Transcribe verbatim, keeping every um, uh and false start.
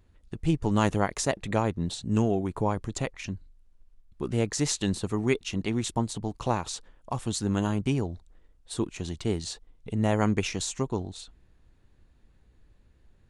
The people neither accept guidance nor require protection. But the existence of a rich and irresponsible class offers them an ideal, such as it is, in their ambitious struggles.